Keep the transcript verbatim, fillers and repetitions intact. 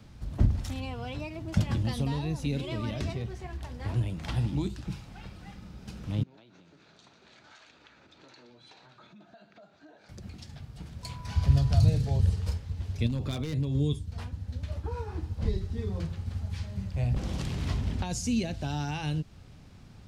Mire, ahora ya le pusieron candado. Solo es desierto. Mire, ahora ya, ya le pusieron candado. No hay nadie. Uy. No hay nadie. Que no cabes vos. Que no cabes, no vos. Qué chivo. Eh. Así tan.